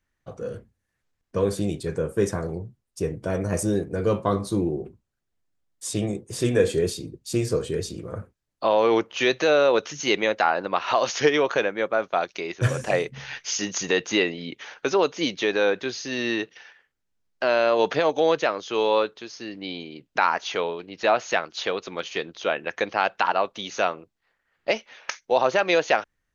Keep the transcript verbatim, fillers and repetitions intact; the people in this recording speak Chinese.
的东西，你觉得非常简单，还是能够帮助新新的学习、新手学习吗？哦，我觉得我自己也没有打得那么好，所以我可能没有办法给什么太实质的建议。可是我自己觉得，就是呃，我朋友跟我讲说，就是你打球，你只要想球怎么旋转，跟它打到地上。哎，我好像没有想